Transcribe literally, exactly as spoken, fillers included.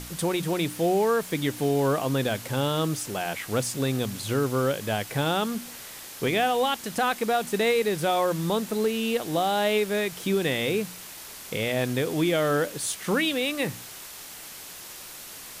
twenty twenty-four, figure four online dot com slash wrestling observer dot com. We got a lot to talk about today. It is our monthly live Q and A, and we are streaming